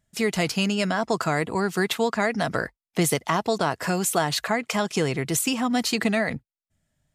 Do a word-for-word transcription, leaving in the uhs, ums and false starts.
with your titanium Apple Card or virtual card number. Visit apple.co slash card calculator to see how much you can earn.